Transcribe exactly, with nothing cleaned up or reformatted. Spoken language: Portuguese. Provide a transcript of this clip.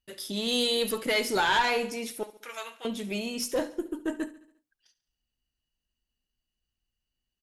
aqui, vou criar slides, vou provar meu ponto de vista.